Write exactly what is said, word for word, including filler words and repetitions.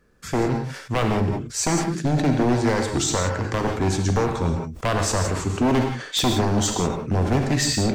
Feno, valendo cento e trinta e dois reais por saca para o preço de balcão. Para a safra futura, chegamos com noventa e cinco